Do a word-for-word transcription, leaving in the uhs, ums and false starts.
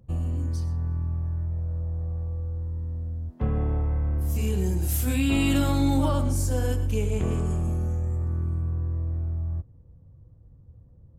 Feeling the freedom once again.